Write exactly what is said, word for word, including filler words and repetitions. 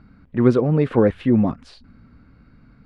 It was only for a few months.